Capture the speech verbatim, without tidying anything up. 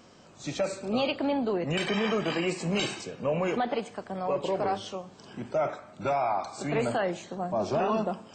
Сейчас... Не рекомендует. Не рекомендует, это есть вместе. Но мы... Смотрите, как оно попробуем. Очень хорошо. Итак, да, свинина. Потрясающе. Пожалуйста.